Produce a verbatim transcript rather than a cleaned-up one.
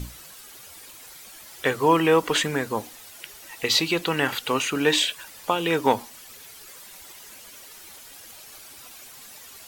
Εγώ λέω πως είμαι εγώ. Εσύ για τον εαυτό σου λες πάλι εγώ.